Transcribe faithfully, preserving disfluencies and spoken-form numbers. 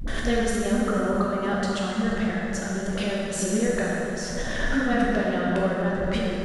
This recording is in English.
There was a young girl going out to join her parents under the care of the severe governess, whom everybody on board rather pitied.